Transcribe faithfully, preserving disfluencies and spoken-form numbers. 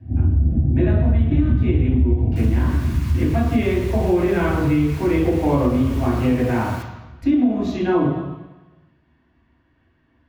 Mĩthako mĩingĩ ya kĩrĩu gũkũ Kenya ĩbatiĩ kũhũrĩra ũthĩ kũrĩ ũkoroni wa Ngeretha. Timu Sinau